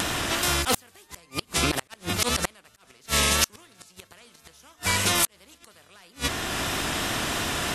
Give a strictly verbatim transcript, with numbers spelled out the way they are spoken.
El servei tècnic, manegant tota mena de cables, sorolls i aparells de so, Federico Derlain,